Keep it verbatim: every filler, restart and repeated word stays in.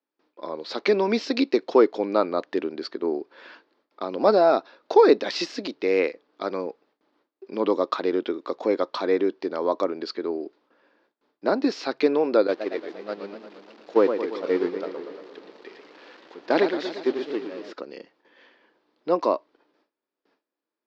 あの酒飲みすぎて声こんなんなってるんですけど、あのまだ声出しすぎてあの喉が枯れるというか声が枯れるっていうのは分かるんですけど、なんで酒飲んだだけでこんなに声って枯れるんだろうなって思って、これ誰か知ってる人いないですかね。なんか